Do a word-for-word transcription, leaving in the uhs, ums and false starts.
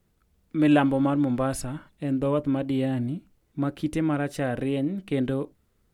Milambo mar Mombasa en dho wath ma Diani, ma kite ma rachar rieny kendo